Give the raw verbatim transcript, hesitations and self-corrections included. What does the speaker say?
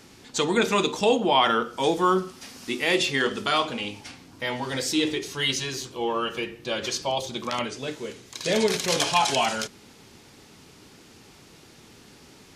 So we're going to throw the cold water over the edge here of the balcony, and we're going to see if it freezes or if it uh, just falls to the ground as liquid. Then we're going to throw the hot water.